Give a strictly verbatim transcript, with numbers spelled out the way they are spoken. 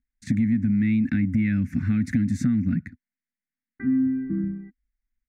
to give you the main idea of how it's going to sound like.